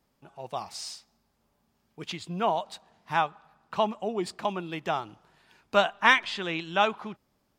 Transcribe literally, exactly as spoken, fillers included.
of us, which is not how com- always commonly done. But actually, local